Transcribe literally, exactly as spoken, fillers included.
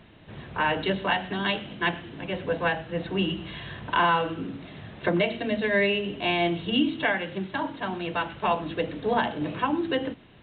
Uh, just last night, not, I guess it was last this week, um, from next to Missouri, and he started himself telling me about the problems with the blood. And the problems with the